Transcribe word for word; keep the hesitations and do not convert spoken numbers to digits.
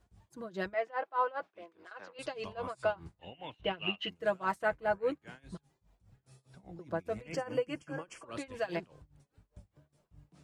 म्हज्या मेजार पावलो तेन्नाच वीट आयिल्लो म्हाका. त्या विचित्र वासाक लागून धुवपाचो विचार लेगीत करप कठीण जालें.